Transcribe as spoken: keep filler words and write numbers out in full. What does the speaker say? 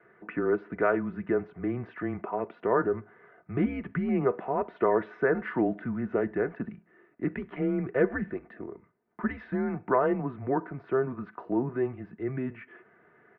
purist, the guy who's against mainstream pop stardom, made being a pop star central to his identity. It became everything to him. Pretty soon, Brian was more concerned with his clothing, his image,